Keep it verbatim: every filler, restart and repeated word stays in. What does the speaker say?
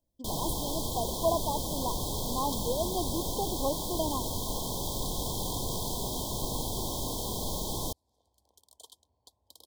ವಾಸನೆ ತಡ್ಕೊಳಕ್ಕಾಗ್ತಿಲ್ಲ. ನಾವು ಬೇಗ ಬಿಟ್ಟು ಹೊರಟ್ಬಿಡೋಣ.